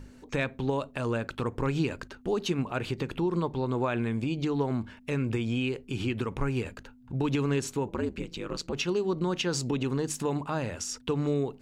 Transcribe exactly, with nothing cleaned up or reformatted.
теплоелектропроєкт, потім архітектурно-планувальним відділом ен де і «Гідропроєкт». Будівництво Прип'яті розпочали водночас з будівництвом АЕС, тому